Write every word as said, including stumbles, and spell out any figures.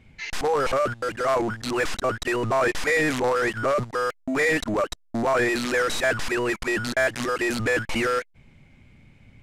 four hundred rounds left until my favorite number. Wait, what? Why is there San Philippines advertisement here?